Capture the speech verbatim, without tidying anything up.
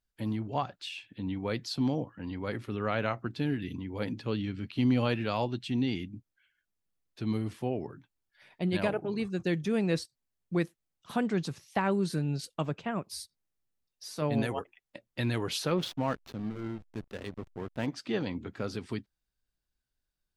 and you watch and you wait some more and you wait for the right opportunity and you wait until you've accumulated all that you need to move forward. And you got to believe that they're doing this with hundreds of thousands of accounts. So and they were and they were so smart to move the day before Thanksgiving, because if we